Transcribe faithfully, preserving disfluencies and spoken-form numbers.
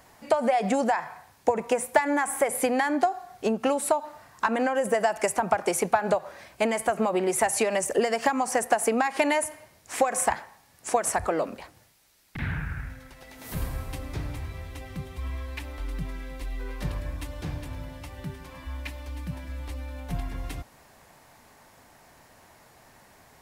de ayuda porque están asesinando incluso a menores de edad que están participando en estas movilizaciones. Le dejamos estas imágenes. Fuerza, fuerza Colombia.